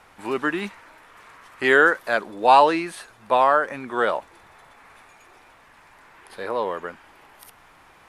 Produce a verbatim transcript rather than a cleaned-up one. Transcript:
of Liberty here at Wally's Bar and Grill. Say hello, Urban.